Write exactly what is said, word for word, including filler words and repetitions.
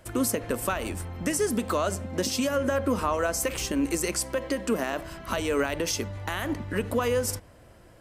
to Sector five. This is because the Shialdah to Howrah section is expected to have higher ridership and requires